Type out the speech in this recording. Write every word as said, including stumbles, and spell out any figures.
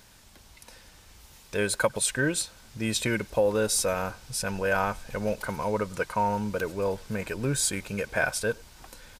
There's a couple screws, these two to pull this uh, assembly off. It won't come out of the column, but it will make it loose so you can get past it.